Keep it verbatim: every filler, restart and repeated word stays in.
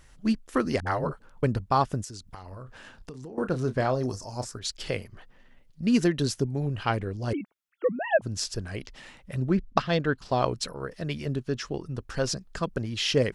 Weep for the hour when to Bothan's bower the lord of the valley with offers came. Neither does the moon hide her light heavens tonight, and weep behind her clouds or any individual in the present company's shame.